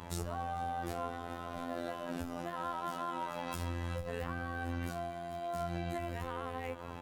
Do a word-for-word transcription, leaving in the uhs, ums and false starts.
Solo la luna racconterai